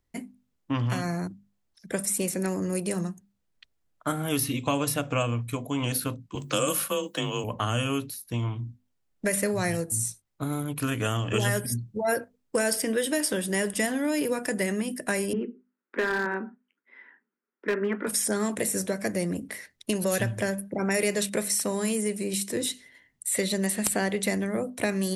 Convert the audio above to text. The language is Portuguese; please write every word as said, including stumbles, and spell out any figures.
Uhum. A, a proficiência no, no idioma. Ah, eu sei. E qual vai ser a prova? Porque eu conheço o TOEFL, tenho o IELTS, tenho... Vai ser o IELTS. Ah, que legal. Eu O já IELTS, fiz. o IELTS o IELTS tem duas versões, né? O General e o Academic. Aí, para para minha profissão, eu preciso do Academic. Embora Sim. para a maioria das profissões e vistos seja necessário o General, para mim